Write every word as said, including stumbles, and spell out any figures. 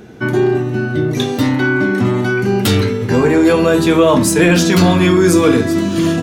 Говорил я в нате вам, срежьте молнии вызволить.